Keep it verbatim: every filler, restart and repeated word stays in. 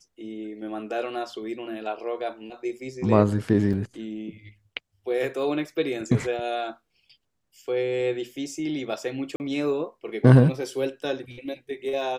y me mandaron a subir una de las rocas más difíciles. Más difíciles. Y fue toda una experiencia, o sea, fue difícil y pasé mucho miedo, porque cuando Ajá. uno se suelta, literalmente queda